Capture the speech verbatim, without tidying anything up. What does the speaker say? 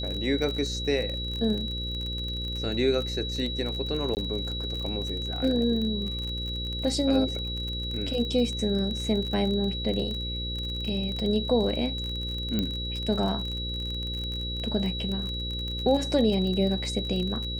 留学して、うん、その留学した地域のことの論文書くとかも全然ある、うん、私の研究室の先輩も一人、うん、えっとにこ上、うん、人がどこだっけな、オーストリアに留学してて今、